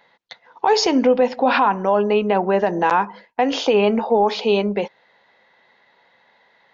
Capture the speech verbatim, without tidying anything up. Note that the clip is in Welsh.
Oes unrhyw beth gwahanol neu newydd yna, yn lle'n holl hen beth?